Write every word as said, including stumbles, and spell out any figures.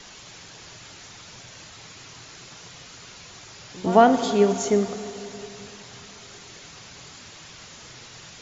Ван Хельсинг.